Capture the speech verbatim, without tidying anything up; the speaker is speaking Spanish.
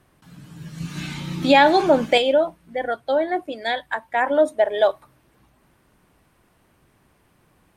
Thiago Monteiro derrotó en la final a Carlos Berlocq.